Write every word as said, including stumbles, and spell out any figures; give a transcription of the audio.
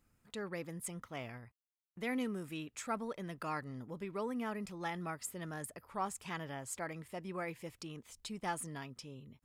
Director Raven Sinclair. Their new movie, Trouble in the Garden, will be rolling out into Landmark cinemas across Canada starting February fifteenth, twenty nineteen.